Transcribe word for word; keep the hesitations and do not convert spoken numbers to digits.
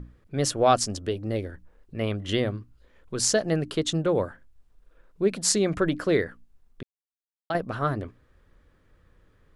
Miss Watson's big nigger, named Jim, was setting in the kitchen door. We could see him pretty clear, because of the light behind him.